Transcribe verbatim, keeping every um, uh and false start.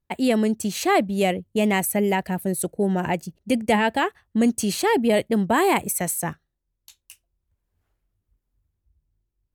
a iya minti sha biyar yana sallah kafin su koma aji. Duk da haka, minti sha biyar ɗin baya isassa.